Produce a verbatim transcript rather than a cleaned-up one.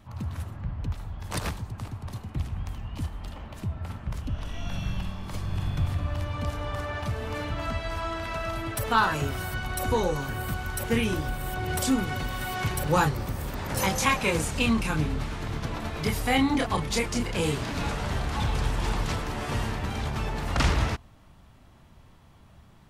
Five, four, three, two, one. Attackers incoming. Defend objective A.